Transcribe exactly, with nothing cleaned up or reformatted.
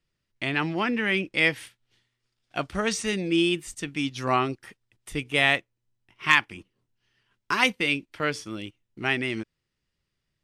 And I'm wondering if a person needs to be drunk to get happy. I think, personally, my name is